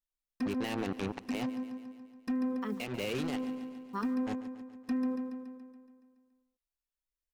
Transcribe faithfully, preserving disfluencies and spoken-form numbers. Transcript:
Việt Nam mình hiện tại á, à. em để ý nè. Hả?